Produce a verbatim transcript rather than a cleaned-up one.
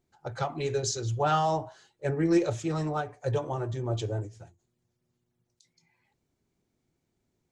accompany this as well, and really a feeling like I don't want to do much of anything.